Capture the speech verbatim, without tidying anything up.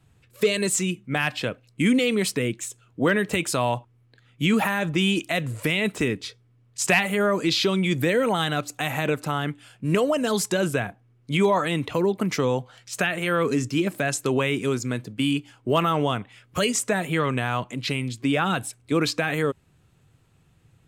fantasy matchup. You name your stakes, winner takes all. You have the advantage. Stat Hero is showing you their lineups ahead of time. No one else does that. You are in total control. Stat Hero is D F S the way it was meant to be, one-on-one. Play Stat Hero now and change the odds. Go to Stat Hero.